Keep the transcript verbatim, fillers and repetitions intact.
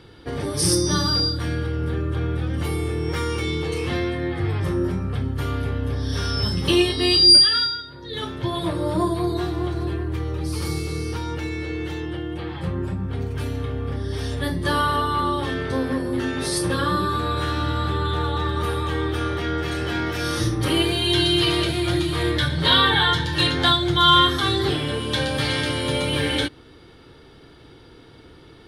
Pag-ibig na lubos natapos na. Pinangarap kitang mahalin.